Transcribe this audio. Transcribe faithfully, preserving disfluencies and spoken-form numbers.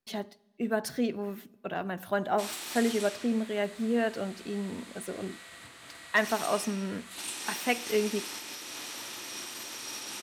Ich halt übertrieben oder mein Freund auch völlig übertrieben reagiert und ihn also, und einfach aus'm Affekt irgendwie